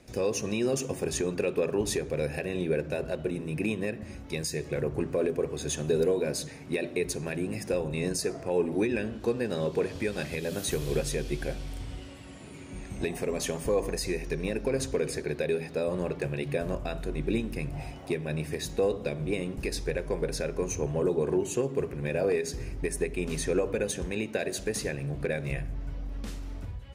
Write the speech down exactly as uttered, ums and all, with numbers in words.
Estados Unidos ofreció un trato a Rusia para dejar en libertad a Brittney Griner, quien se declaró culpable por posesión de drogas, y al ex marín estadounidense Paul Whelan, condenado por espionaje en la nación euroasiática. La información fue ofrecida este miércoles por el secretario de Estado norteamericano Antony Blinken, quien manifestó también que espera conversar con su homólogo ruso por primera vez desde que inició la operación militar especial en Ucrania.